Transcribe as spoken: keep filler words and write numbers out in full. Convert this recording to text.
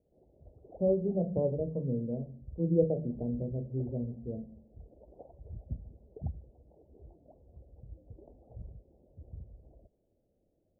Sols una pobra com ella podia patir tantes exigències.